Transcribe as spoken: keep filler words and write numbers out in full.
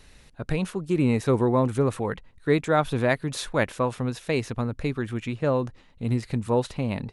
A painful giddiness overwhelmed Villefort. Great drops of acrid sweat fell from his face upon the papers which he held in his convulsed hand.